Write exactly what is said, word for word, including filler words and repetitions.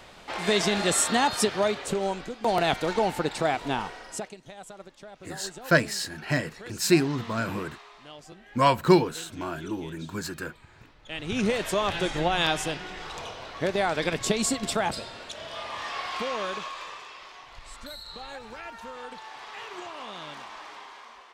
Vision just snaps it right to him. Good going after. They're going for the trap now. Second pass out of a trap is His always face open. And head concealed by a hood. Nelson. Of course, my Lord Inquisitor. And he hits off the glass, and here they are. They're going to chase it and trap it. Ford stripped by Radford.